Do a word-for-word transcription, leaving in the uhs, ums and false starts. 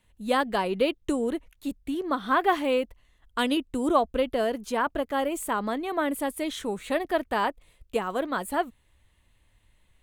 या guided tour किती महाग आहेत आणि टूर ऑपरेटर ज्या प्रकारे सामान्य माणसाचे शोषण करतात त्यावर माझा